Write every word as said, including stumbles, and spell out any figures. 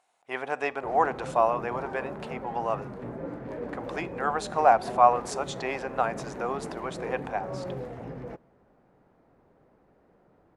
Even had they been ordered to follow, they would have been incapable of it. Complete nervous collapse followed such days and nights as those through which they had passed.